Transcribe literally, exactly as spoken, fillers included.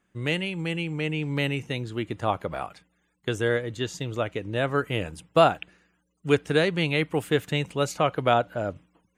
Many, many, many, many things we could talk about because there it just seems like it never ends. But with today being April fifteenth, let's talk about uh,